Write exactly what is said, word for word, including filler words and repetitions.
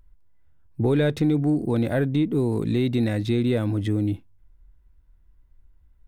Bola Tinubu woni ardiɗo leydi Najeriya mo joni.